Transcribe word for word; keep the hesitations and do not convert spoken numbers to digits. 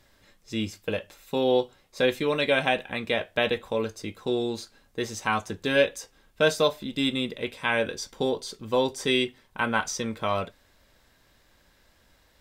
Z Flip four. So if you want to go ahead and get better quality calls, this is how to do it. First off, you do need a carrier that supports VoLTE and that SIM card.